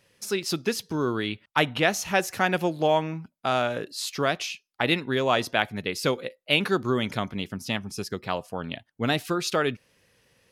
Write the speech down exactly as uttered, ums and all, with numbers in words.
So this brewery, I guess, has kind of a long uh, stretch. I didn't realize back in the day. So Anchor Brewing Company from San Francisco, California. When I first started